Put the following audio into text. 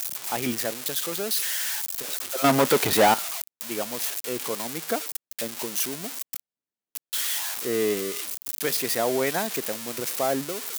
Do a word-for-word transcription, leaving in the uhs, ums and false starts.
agilizar muchas cosas, una moto que sea, digamos, económica en consumo, eh, pues que sea buena, que tenga un buen respaldo,